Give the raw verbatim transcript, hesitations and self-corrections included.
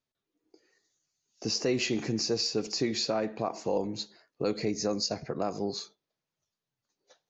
The station consists of two side platforms located on separate levels.